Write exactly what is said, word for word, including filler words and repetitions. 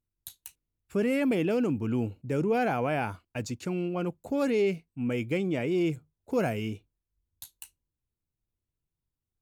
Fure mai launin bulu da ruwan rawaya a jikin wani kore mai ganyaye koraye.